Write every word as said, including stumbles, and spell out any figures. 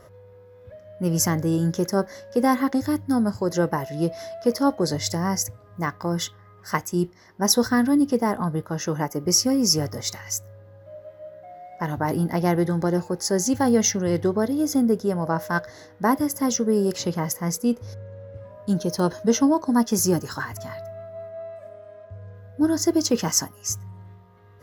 نویسنده این کتاب که در حقیقت نام خود را بر روی کتاب گذاشته است، نقاش، خطیب و سخنرانی که در آمریکا شهرت بسیاری زیاد داشته است. بنابراین اگر به دنبال خودسازی و یا شروع دوباره زندگی موفق بعد از تجربه یک شکست هستید، این کتاب به شما کمک زیادی خواهد کرد. مناسب چه کسانی است؟